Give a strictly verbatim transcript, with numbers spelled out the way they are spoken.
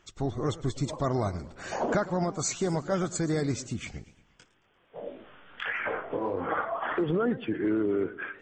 распустить парламент. Как вам эта схема кажется реалистичной? Знаете,